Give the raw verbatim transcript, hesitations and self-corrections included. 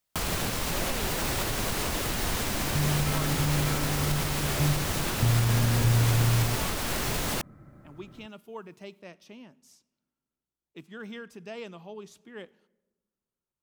And we can't afford to take that chance. If you're here today and the Holy Spirit